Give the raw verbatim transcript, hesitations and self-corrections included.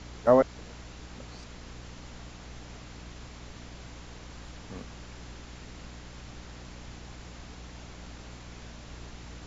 Ah ouais. Mmh.